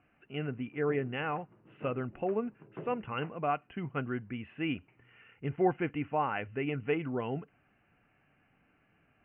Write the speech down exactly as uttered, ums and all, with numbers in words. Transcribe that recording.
in the area now southern Poland sometime about two hundred B C. In four fifty-five, they invade Rome